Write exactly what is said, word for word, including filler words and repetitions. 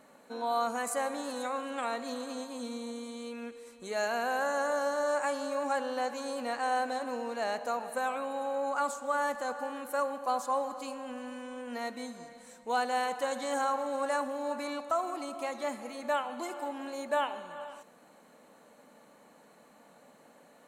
الله سميع عليم. يا أيها الذين آمنوا لا ترفعوا أصواتكم فوق صوت النبي ولا تجهروا له بالقول كجهر بعضكم لبعض